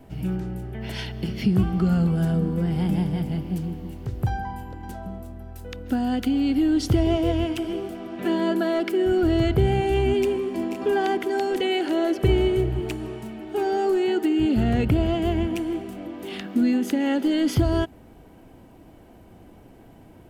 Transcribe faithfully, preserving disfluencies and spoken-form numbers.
If you go away, but if you stay, I'll make you a day like no day has been. Oh, we'll be again. We'll set the sun.